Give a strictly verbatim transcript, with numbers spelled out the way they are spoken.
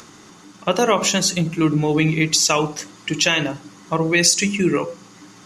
Other options include moving it south to China or west to Europe.